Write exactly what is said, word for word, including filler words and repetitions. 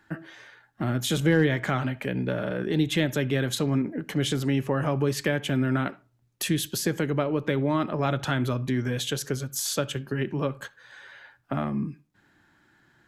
Uh, it's just very iconic, and uh, any chance I get, if someone commissions me for a Hellboy sketch and they're not too specific about what they want, a lot of times I'll do this just because it's such a great look. Um,